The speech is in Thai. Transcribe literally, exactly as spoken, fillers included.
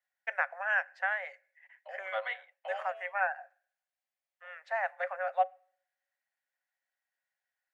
ก็หนักมากใช่คือด้วยความที่ว่าอืมใช่ด้วยความที่ว่ารถ